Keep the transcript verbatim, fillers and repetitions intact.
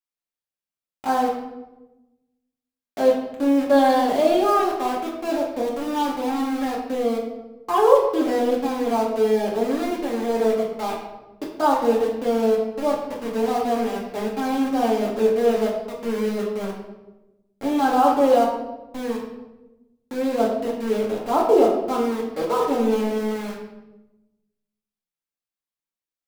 아, 네, 근데 에이아이가 실제로 거짓말도 하는데 그 할로시네이션이라고 없는 정보를 갖다 있다고 이렇게 그렇게 놀아보면 어떤 사용자의 얼굴을 갖다고 이렇게 뭔가 나도 약간 우리가 되게 나도 약간 쓰다 보면